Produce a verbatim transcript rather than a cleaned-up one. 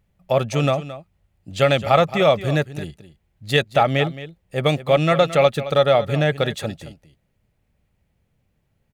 ଅର୍ଜୁନ, ଜଣେ ଭାରତୀୟ ଅଭିନେତ୍ରୀ ଯିଏ ତାମିଲ ଏବଂ କନ୍ନଡ଼ ଚଳଚ୍ଚିତ୍ରରେ ଅଭିନୟ କରିଛନ୍ତି ।